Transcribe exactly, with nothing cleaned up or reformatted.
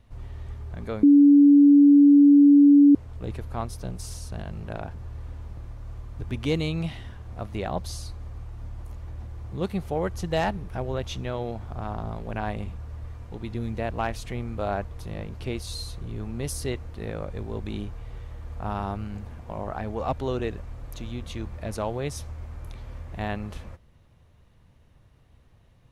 I'm going Lake of Constance and uh, the beginning of the Alps. I'm looking forward to that. I will let you know uh, when I will be doing that live stream, but uh, in case you miss it, uh, it will be um, or I will upload it to YouTube as always. And